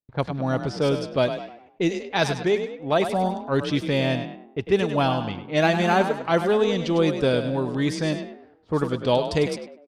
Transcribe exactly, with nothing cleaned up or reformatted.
a couple more episodes, but it, as a big lifelong Archie fan, it didn't wow me. And I mean, I've I've really enjoyed the more recent sort of adult takes